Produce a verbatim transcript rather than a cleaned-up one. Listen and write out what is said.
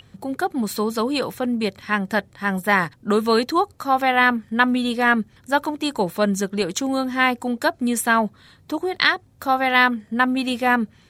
cung cấp một số dấu hiệu phân biệt hàng thật, hàng giả đối với thuốc Coveram năm mi-li-gam do Công ty Cổ phần Dược liệu Trung ương hai cung cấp như sau. Thuốc huyết áp Coveram năm mi-li-gam